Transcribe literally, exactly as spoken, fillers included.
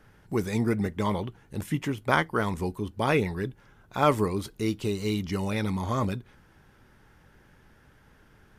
with Ingrid McDonald and features background vocals by Ingrid, Avrose, a k a. Joanna Muhammad,